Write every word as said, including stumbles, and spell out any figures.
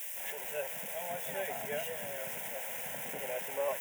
Oh, I see, yeah. yeah. You know,